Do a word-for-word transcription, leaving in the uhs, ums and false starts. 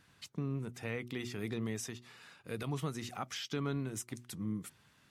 täglich, regelmäßig. Da muss man sich abstimmen. Es gibt